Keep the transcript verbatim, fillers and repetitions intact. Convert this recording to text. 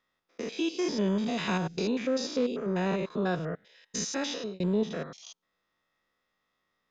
He is known to have dangerously erratic lever, especially in winter.